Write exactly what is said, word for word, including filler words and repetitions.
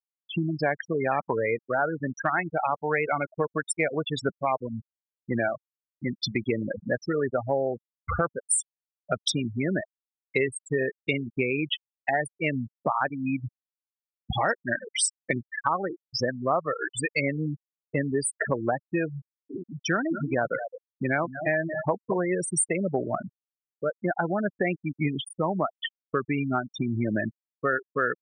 humans actually operate, rather than trying to operate on a corporate scale, which is the problem, you know, in, to begin with. That's really the whole purpose of Team Human, is to engage as embodied partners and colleagues and lovers in in this collective journey together, you know, and hopefully a sustainable one. But you know, I want to thank you, you so much for being on Team Human, for, for